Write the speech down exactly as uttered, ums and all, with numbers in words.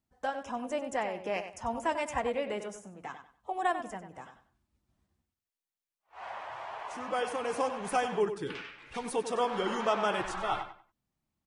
어떤 경쟁자에게 정상의 자리를 내줬습니다. 홍우람 기자입니다. 출발선에 선 우사인 볼트. 평소처럼 여유만만했지만